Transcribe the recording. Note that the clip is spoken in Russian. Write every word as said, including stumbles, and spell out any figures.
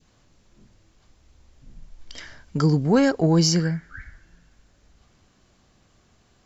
голубое озеро